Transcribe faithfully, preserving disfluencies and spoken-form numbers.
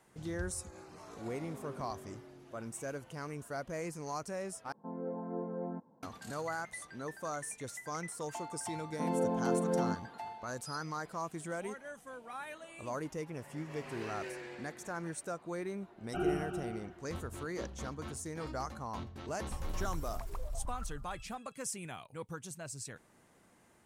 Gears, waiting for coffee, but instead of counting frappes and lattes, I no, no apps, no fuss, just fun social casino games to pass the time. By the time my coffee's ready, Order for Riley. I've already taken a few victory laps. Next time you're stuck waiting, make it entertaining. Play for free at Chumba Casino dot com. Let's Chumba. Sponsored by Chumba Casino. No purchase necessary.